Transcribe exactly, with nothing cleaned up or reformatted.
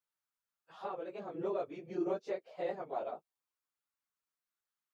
हाँ, बोले कि हम लोग अभी ब्यूरो चेक है हमारा।